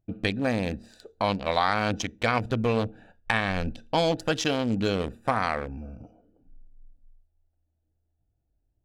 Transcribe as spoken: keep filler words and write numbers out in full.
picnics on a large, comfortable, and old-fashioned farm.